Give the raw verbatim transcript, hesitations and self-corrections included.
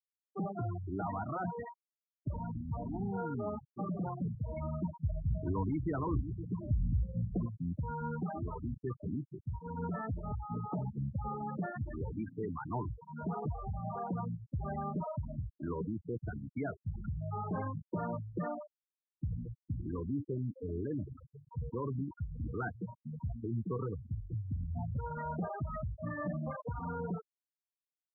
La barraca. Lo dice Adolfo. Lo dice Felipe. Lo dice Manolo. Lo dice Santiago. Lo dicen Elena, Jordi y Blas. Punto redondo.